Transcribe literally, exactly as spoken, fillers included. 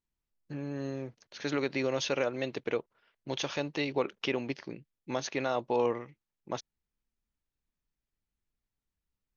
Mm, es que es lo que te digo, no sé realmente, pero mucha gente igual quiere un Bitcoin, más que nada por... Más